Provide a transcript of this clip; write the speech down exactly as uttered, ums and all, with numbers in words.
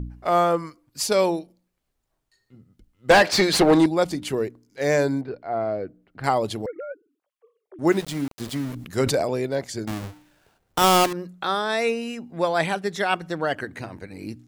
Um, so back to, so when you left Detroit and uh, college and whatnot, when did you, did you go to L A N X and? Um, I, well, I had the job at the record company